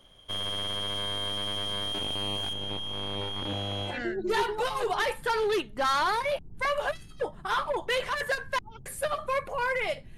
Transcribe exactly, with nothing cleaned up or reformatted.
Yeah, boom! I suddenly died? From who? Oh, because of super-ported!